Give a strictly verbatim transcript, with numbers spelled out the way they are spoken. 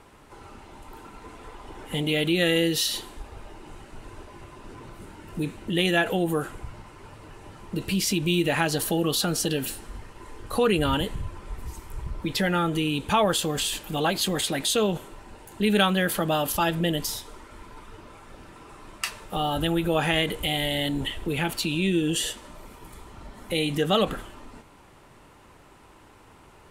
And the idea is we lay that over the P C B that has a photosensitive coating on it. We turn on the power source, the light source like so, leave it on there for about five minutes. Uh, then we go ahead and we have to use a developer.